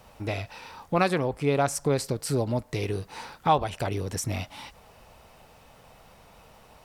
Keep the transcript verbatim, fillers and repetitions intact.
で、同じようにオキュラスクエストツーを持っている青葉光をですね